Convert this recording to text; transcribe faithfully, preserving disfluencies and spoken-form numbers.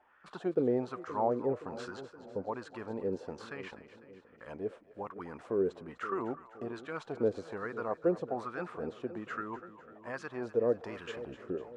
Substitute the means of drawing inferences from what is given in sensation, and if what we infer is to be true, it is just as necessary that our principles of inference should be true as it is that our data should be true.